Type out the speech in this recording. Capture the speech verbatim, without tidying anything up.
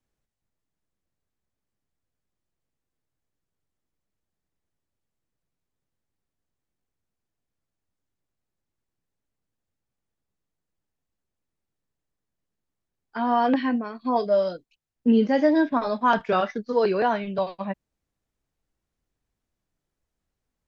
啊，那还蛮好的。你在健身房的话，主要是做有氧运动还是？